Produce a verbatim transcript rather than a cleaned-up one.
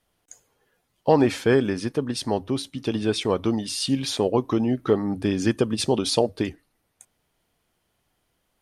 En effet, les établissements d'hospitalisation à domicile sont reconnus comme des établissements de santé.